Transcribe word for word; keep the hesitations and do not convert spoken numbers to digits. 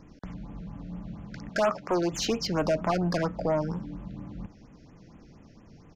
Как получить водопад дракона?